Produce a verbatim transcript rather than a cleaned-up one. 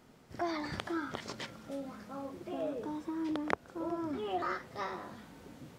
Kakak. Kakak sama aku. Kakak.